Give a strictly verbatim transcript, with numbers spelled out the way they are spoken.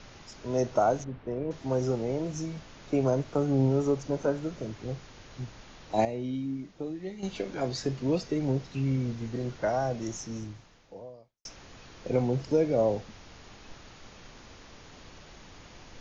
metade do tempo, mais ou menos, e queimando com as meninas outras metade do tempo, né? Aí todo dia a gente jogava, eu sempre gostei muito de, de brincar desses esportes, era muito legal.